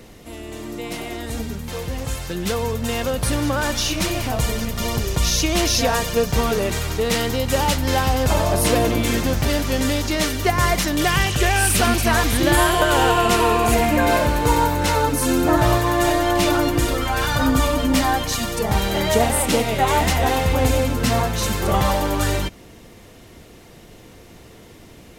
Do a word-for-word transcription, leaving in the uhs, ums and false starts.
The load never too much. She helping me pull it. She shot the bullet that ended that life. Oh. I swear to you, the pimp in me just died tonight, girl. Sometimes, Sometimes love comes around and it knocks you down. Just get back up when it knocks you down.